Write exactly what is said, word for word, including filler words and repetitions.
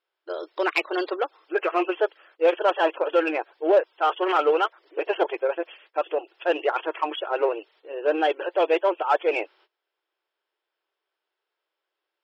قناع يكون أنتم له لك خمسة يرترى ساعة كحدولنيا هو تعصرنا علونا بيتسوق كده بس كفتم فندي عشرة حمش علوني ذناي بحتى بيتهم ساعتين